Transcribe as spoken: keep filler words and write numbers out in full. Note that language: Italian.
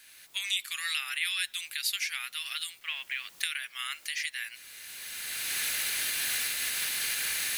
Ogni corollario è dunque associato ad un proprio teorema antecedente.